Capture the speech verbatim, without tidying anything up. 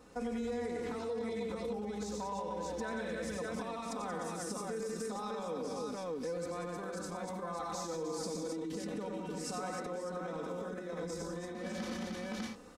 seventy-eight, Halloween, the Police Hall, Dennis, the Pop-Tarts, the Sophisticados. It was my first punk rock show. Somebody kicked open the side door and about thirty of us were in.